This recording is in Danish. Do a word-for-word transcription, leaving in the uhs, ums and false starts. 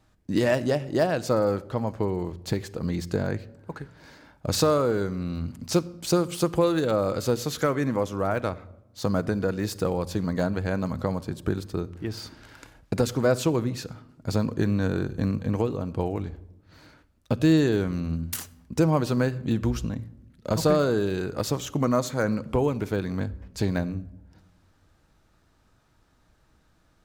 Ja, ja, ja, altså kommer på tekster mest der, ikke? Okay. Og så, øhm, så, så, så prøvede vi at, altså så skrev vi ind i vores writer, som er den der liste over ting, man gerne vil have, når man kommer til et spillested. Yes. At der skulle være to aviser, altså en, en, en, en rød og en borgerlig. Og det, øhm, dem har vi så med i bussen, ikke? Og, okay. så, øh, og så skulle man også have en boganbefaling med til hinanden.